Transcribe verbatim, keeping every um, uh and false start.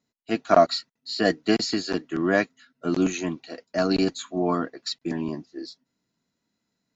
Hickox said this is a direct allusion to Eliot's war experiences.